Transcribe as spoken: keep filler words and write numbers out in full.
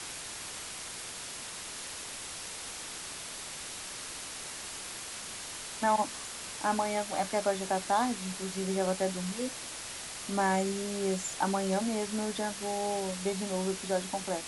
Não, amanhã, é porque agora já tá tarde, inclusive já vou até dormir, mas amanhã mesmo eu já vou ver de novo o episódio completo.